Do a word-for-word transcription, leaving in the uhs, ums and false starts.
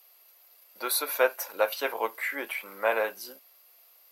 De ce fait, la fièvre Q est une maladie